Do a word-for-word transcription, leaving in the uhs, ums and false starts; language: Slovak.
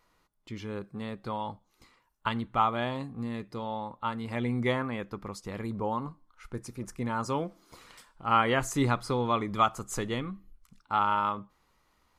Čiže nie je to ani pavé, nie je to ani Hellingen, je to proste Ribbon, špecifický názov. A jazdci absolvovali dvadsaťsedem a